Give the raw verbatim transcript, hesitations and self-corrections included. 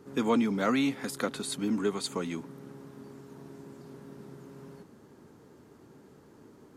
The one you marry has got to swim rivers for you.